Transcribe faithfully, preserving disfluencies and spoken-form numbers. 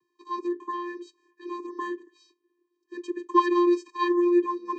of other crimes and other murders. And to be quite honest, I really don't want